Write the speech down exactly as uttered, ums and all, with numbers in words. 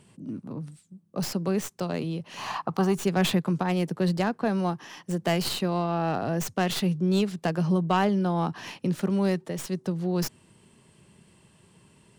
особисто і позиції вашої компанії також дякуємо за те, що з перших днів так глобально інформуєте світову